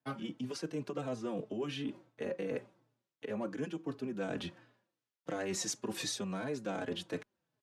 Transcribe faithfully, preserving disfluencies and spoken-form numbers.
E, e você tem toda a razão. Hoje é, é, é uma grande oportunidade para esses profissionais da área de tecnologia